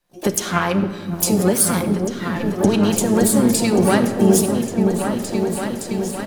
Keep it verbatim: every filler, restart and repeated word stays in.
the time to listen. We need to listen to what these